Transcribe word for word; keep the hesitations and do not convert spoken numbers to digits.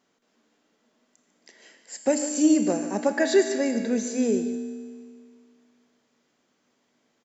Спасибо, а покажи своих друзей.